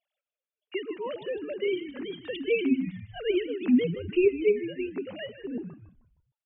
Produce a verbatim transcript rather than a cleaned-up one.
Das wollte ich nicht verstehen, aber irgendwie mit und geht nicht so wie gefallen.